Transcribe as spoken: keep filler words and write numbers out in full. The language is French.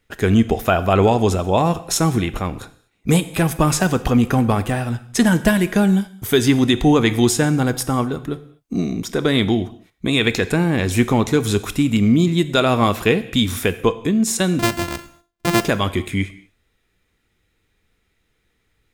reconnu pour faire valoir vos avoirs sans vous les prendre. Mais quand vous pensez à votre premier compte bancaire, tu sais, dans le temps à l'école, là, vous faisiez vos dépôts avec vos cents dans la petite enveloppe. Là. Hum, c'était bien beau. Mais avec le temps, ce vieux compte-là vous a coûté des milliers de dollars en frais, puis vous faites pas une scène avec la banque Q.